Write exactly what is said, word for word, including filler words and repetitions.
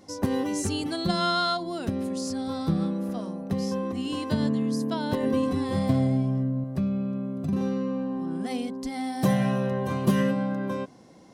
He's seen the law work for some folks and leave others far behind. We'll lay it down.